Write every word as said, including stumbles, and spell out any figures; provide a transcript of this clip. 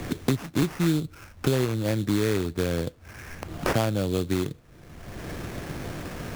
if, if you play in N B A, the China will be